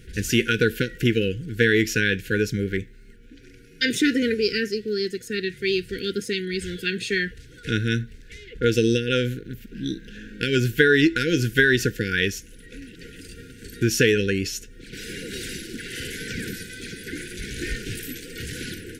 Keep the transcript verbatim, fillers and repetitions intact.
and see other f people very excited for this movie. I'm sure they're going to be as equally as excited for you for all the same reasons, I'm sure. Uh-huh. There was a lot of... I was very, I was very surprised, to say the least.